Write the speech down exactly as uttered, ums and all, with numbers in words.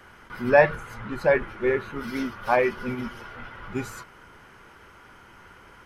Let's decide where should we hide in this